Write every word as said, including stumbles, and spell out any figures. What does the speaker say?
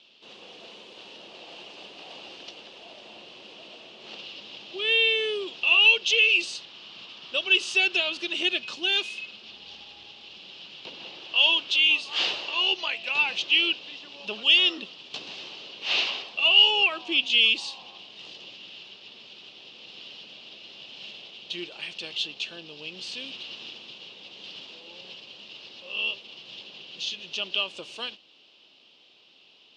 Woo! Oh, jeez! Nobody said that I was going to hit a cliff. Oh, jeez. Oh, my gosh, dude. The wind. Oh, R P Gs. Dude, I have to actually turn the wingsuit. Oh, I should have jumped off the front.